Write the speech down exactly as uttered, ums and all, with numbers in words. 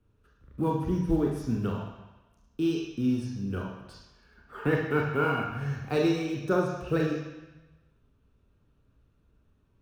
Well, people, it's not. It is not. And it does play